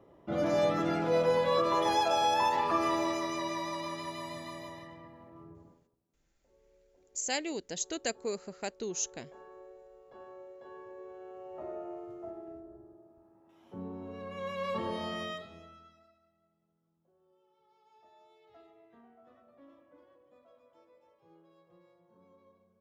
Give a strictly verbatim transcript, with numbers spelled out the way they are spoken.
Салют, а что такое хохотушка?